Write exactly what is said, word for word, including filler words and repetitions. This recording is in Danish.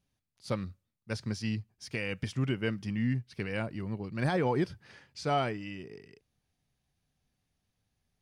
som, hvad skal man sige, skal beslutte, hvem de nye skal være i Ungerådet. Men her i år et, så... Øh,